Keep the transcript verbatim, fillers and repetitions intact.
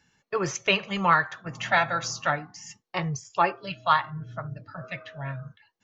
It was faintly marked with traverse stripes and slightly flattened from the perfect round.